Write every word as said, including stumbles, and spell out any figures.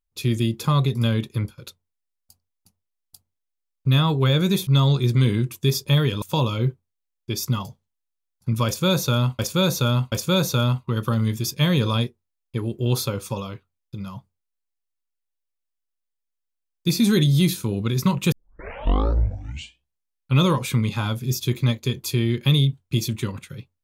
to the target node input. Now, wherever this null is moved, this area will follow this null. And vice versa, vice versa, vice versa, wherever I move this area light, it will also follow the null. This is really useful, but it's not just. Another option we have is to connect it to any piece of geometry.